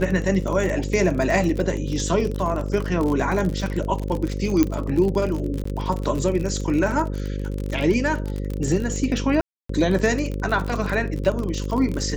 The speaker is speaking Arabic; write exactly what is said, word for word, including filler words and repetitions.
رجعنا تاني في اوائل الالفيه لما الاهلي بدا يسيطر على افريقيا والعالم بشكل اكبر بكتير ويبقى جلوبال وحط انظار الناس كلها علينا، نزلنا سيكا شويه طلعنا تاني. انا اعتقد حاليا الدوري مش قوي بس